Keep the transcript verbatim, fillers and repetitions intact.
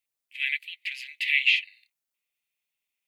Clinical presentation.